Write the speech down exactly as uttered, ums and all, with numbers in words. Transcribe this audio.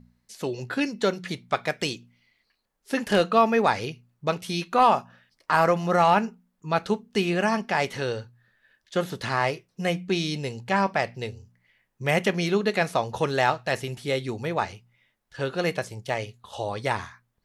สูงขึ้นจนผิดปกติซึ่งเธอก็ไม่ไหวบางทีก็อารมณ์ร้อนมาทุบตีร่างกายเธอจนสุดท้ายในปีหนึ่งเก้าแปดหนึ่งแม้จะมีลูกด้วยกันสองคนแล้วแต่ซินเทียอยู่ไม่ไหวเธอก็เลยตัดสินใจขอหย่า